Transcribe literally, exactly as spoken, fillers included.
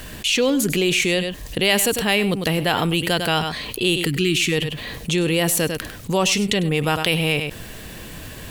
Scholz glacier ریاست ہائے متحدہ امریکہ کا ایک گلیشیئر جو ریاست واشنگٹن میں واقع ہے۔